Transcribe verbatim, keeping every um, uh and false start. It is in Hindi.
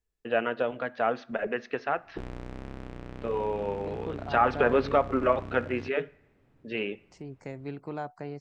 जाना चाहूंगा चार्ल्स बैबेज के साथ। तो बिल्कुल चार्ल्स आपका बैबेज को ये आप लॉक कर दीजिए। जी। ठीक है, बिल्कुल आपका ये